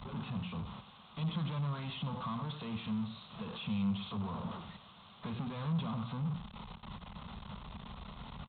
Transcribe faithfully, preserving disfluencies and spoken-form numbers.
Potential. Intergenerational conversations that change the world. This is Aaron Johnson.